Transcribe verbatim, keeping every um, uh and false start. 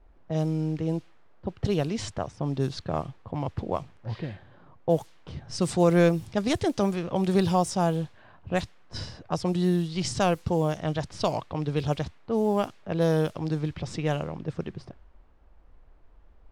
en, det är en topp tre-lista som du ska komma på. Okay. Och så får du, jag vet inte om, om du vill ha så här rätt, alltså om du gissar på en rätt sak, om du vill ha rätt då eller om du vill placera dem, det får du bestämma.